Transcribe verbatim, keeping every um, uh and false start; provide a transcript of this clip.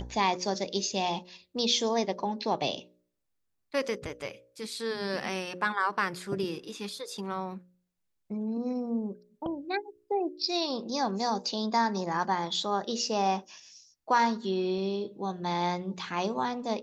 在做着一些秘书类的工作呗。对对对对，就是诶，帮老板处理一些事情咯。嗯，嗯，那最近你有没有听到你老板说一些关于我们台湾的